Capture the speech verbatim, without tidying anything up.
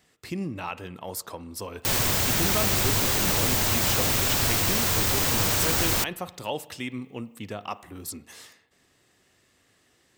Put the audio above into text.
Pinnnadeln auskommen soll. Die Pinnwand wird mit dem neuen Klebstoff gestrichen und unten auf Zettel einfach draufkleben und wieder ablösen.